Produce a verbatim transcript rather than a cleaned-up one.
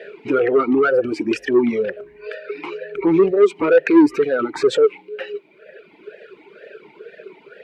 de los lugares donde se distribuye los libros para que ellos tengan acceso